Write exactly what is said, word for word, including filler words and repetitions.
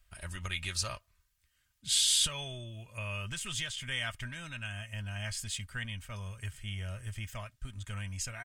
everybody gives up. So uh, this was yesterday afternoon, and I and I asked this Ukrainian fellow if he uh, if he thought Putin's going to, and he said, I,